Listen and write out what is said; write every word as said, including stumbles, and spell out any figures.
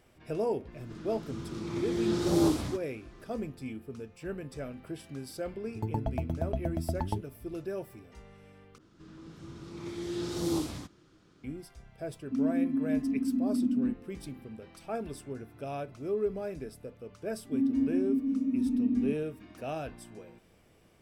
Hello and welcome to Living God's Way, coming to you from the Germantown Christian Assembly in the Mount Airy section of Philadelphia. Pastor Brian Grant's expository preaching from the timeless Word of God will remind us that the best way to live is to live God's way.